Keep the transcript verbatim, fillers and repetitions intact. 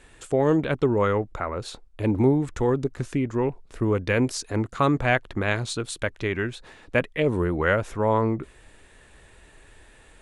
formed at the royal palace and moved toward the cathedral through a dense and compact mass of spectators that everywhere thronged.